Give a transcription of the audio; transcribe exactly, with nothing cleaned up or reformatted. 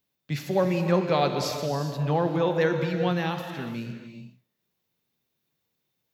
Before me no God was formed, nor will there be one after me.